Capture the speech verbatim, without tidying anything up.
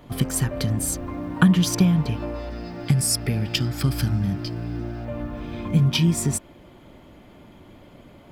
of acceptance, understanding, and spiritual fulfillment. In Jesus'